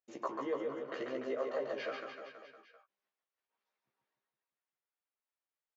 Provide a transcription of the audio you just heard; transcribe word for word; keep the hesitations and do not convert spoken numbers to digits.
Gestikulieren klingen sie authentischer.